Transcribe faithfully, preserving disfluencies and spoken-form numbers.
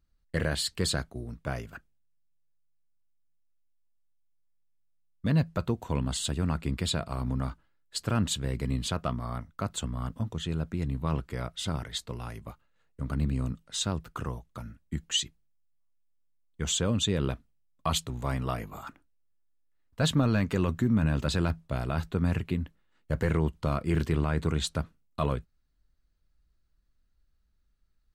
Eräs kesäkuun päivä. Menepä Tukholmassa jonakin kesäaamuna Strandsvägenin satamaan katsomaan, onko siellä pieni valkea saaristolaiva, jonka nimi on Saltkråkan yksi. Jos se on siellä, astu vain laivaan. Täsmälleen kello kymmeneltä se läppää lähtömerkin ja peruuttaa irti laiturista, aloittaa